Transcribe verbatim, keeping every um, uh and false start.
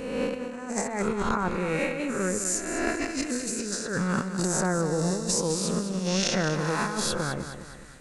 Desirable, most right.